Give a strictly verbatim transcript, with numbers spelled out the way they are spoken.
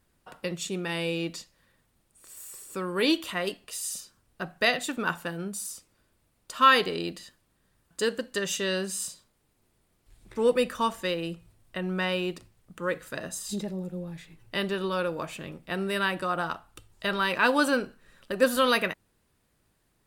and she made three cakes, a batch of muffins, tidied, did the dishes, brought me coffee, and made breakfast. And did a load of washing. And did a load of washing. And then I got up. And, like, I wasn't... Like, this was only, like, an...